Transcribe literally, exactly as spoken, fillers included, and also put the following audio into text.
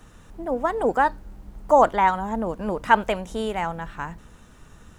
หนูว่าหนูก็โกรธแล้วนะคะหนูหนูทำเต็มที่แล้วนะคะ